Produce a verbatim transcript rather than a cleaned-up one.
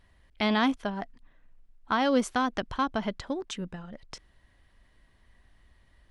And I thought, I always thought that Papa had told you about it.